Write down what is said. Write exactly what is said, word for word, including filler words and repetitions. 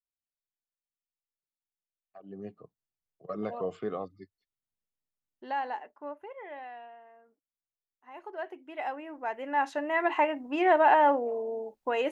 على ميك اب ولا هو كوافير قصدك؟ لا لا كوافير آه، هياخد وقت كبير قوي، وبعدين عشان نعمل حاجة كبيرة بقى وكويسة